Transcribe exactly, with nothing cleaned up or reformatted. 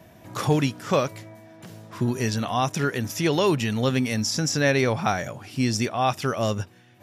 Cody Cook, who is an author and theologian living in Cincinnati, Ohio. He is the author of